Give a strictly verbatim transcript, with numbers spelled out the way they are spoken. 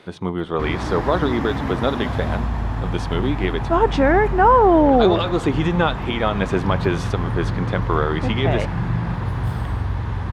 this movie was released. So Roger Ebert was not a big fan of this movie. He gave it to Roger, no. I will, I will say he did not hate on this as much as some of his contemporaries. Okay. He gave this